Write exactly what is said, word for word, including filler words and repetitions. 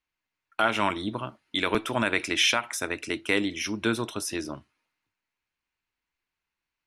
Agent libre, il retourne avec les Sharks avec lesquels il joue deux autres saisons.